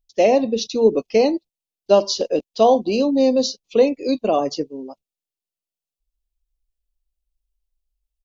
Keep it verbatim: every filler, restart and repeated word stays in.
stedebestjoer bekend dat se it tal dielnimmers flink útwreidzje wolle.